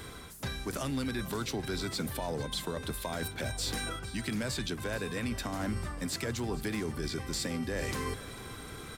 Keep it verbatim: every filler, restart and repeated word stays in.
With unlimited virtual visits and follow-ups for up to five pets, you can message a vet at any time and schedule a video visit the same day.